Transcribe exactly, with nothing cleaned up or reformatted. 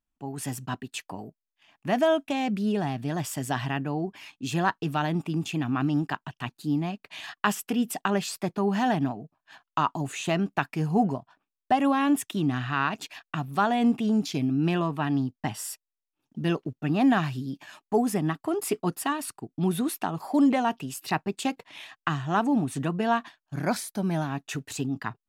pouze s babičkou. Ve velké bílé vile se zahradou žila i Valentínčina maminka a tatínek a strýc Aleš s tetou Helenou. A ovšem taky Hugo, peruánský naháč a Valentínčin milovaný pes. Byl úplně nahý, pouze na konci ocásku mu zůstal chundelatý střapeček a hlavu mu zdobila roztomilá čupřinka.